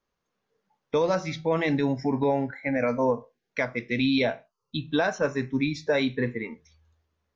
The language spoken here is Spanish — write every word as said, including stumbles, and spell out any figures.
Todas disponen de un furgón generador, cafetería y plazas de turista y preferente.